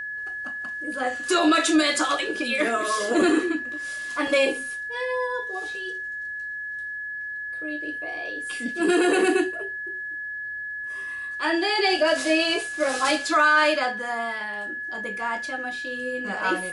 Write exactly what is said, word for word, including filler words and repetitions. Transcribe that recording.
He's like, so much metal in here. No. And this oh, blushy, creepy face. Creepy face. And then I got this from I tried at the at the gacha machine. The